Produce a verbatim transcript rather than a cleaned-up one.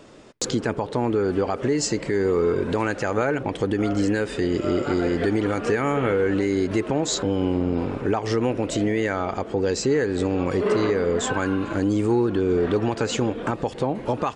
Ce qui est important de, de rappeler, c'est que euh, dans l'intervalle, entre deux mille dix-neuf et, et, et deux mille vingt et un, euh, les dépenses ont largement continué à, à progresser. Elles ont été euh, sur un, un niveau de, d'augmentation important, en partie